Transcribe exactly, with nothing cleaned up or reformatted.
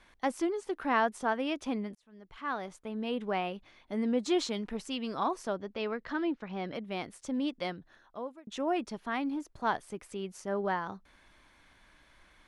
As soon as the crowd saw the attendants from the palace, they made way, and the magician, perceiving also that they were coming for him, advanced to meet them, overjoyed to find his plot succeed so well.